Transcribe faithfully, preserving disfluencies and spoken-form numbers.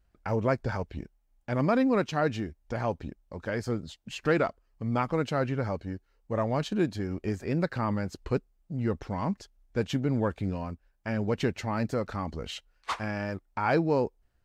I would like to help you. And I'm not even going to charge you to help you, okay? So straight up, I'm not going to charge you to help you. What I want you to do is in the comments, put your prompt that you've been working on and what you're trying to accomplish. And I will